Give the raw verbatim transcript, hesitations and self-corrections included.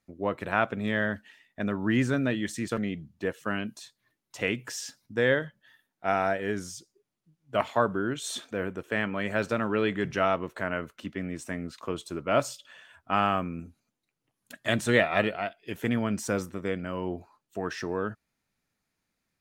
what could happen here. And the reason that you see so many different takes there uh, is the Harbors, the, the family, has done a really good job of kind of keeping these things close to the vest. Um, and so, yeah, I, I, if anyone says that they know for sure,